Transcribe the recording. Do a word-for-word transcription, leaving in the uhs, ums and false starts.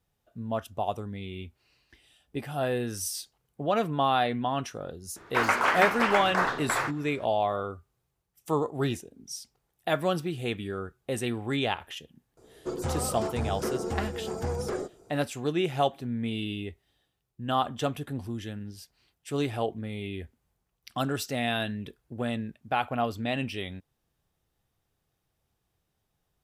much bother me, because one of my mantras is everyone is who they are for reasons. Everyone's behavior is a reaction to something else's actions. And that's really helped me not jump to conclusions. It's really helped me understand when, back when I was managing